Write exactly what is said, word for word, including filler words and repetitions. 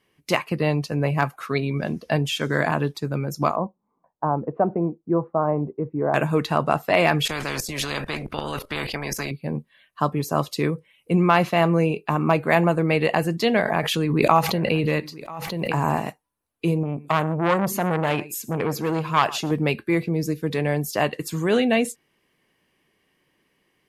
decadent and they have cream and, and sugar added to them as well. Um, it's something you'll find if you're at a hotel buffet. I'm sure there's usually a big bowl of birkemuse you can help yourself to. In my family, um, my grandmother made it as a dinner. Actually, we often ate it. We often ate uh, in on warm summer nights when it was really hot. She would make birkemuse for dinner instead. It's really nice.